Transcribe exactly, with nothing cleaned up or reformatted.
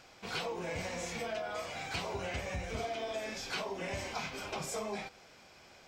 Kodak, Kodak, Flash, Kodak. I'm so